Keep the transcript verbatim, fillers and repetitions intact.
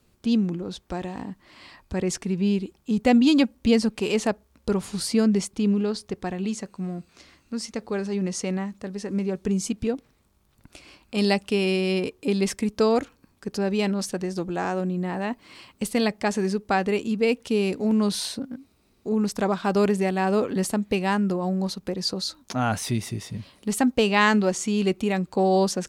estímulos para, para escribir. Y también yo pienso que esa profusión de estímulos te paraliza, como, no sé si te acuerdas, hay una escena, tal vez medio al principio, en la que el escritor, que todavía no está desdoblado ni nada, está en la casa de su padre y ve que unos, unos trabajadores de al lado le están pegando a un oso perezoso. Ah, sí, sí, sí. Le están pegando así, le tiran cosas,